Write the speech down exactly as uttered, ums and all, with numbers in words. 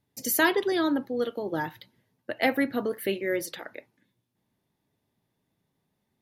It's decidedly on the political left, but every public figure is a target.